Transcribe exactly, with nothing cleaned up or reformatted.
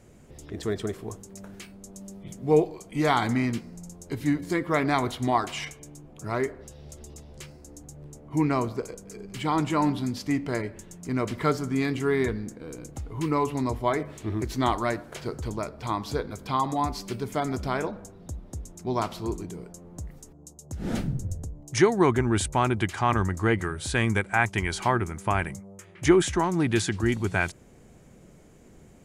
in twenty twenty-four? Well, yeah, I mean, if you think right now it's March, right? Who knows? Jon Jones and Stipe, you know, because of the injury and uh, who knows when they'll fight, mm-hmm. it's not right to, to let Tom sit. And if Tom wants to defend the title, we'll absolutely do it. Joe Rogan responded to Conor McGregor saying that acting is harder than fighting. Joe strongly disagreed with that.